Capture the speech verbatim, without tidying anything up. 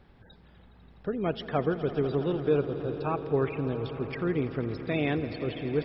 pretty much covered, but there was a little bit of a, the top portion that was protruding from the sand, and so she